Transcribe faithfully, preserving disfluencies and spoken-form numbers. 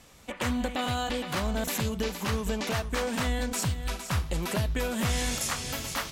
In the party, gonna feel the groove and clap your hands, and clap your hands.